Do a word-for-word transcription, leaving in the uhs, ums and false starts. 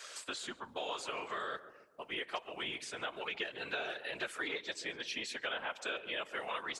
The Super Bowl is over. It'll be a couple weeks, and then we'll be getting into into free agency. And the Chiefs are going to have to, you know, if they want to re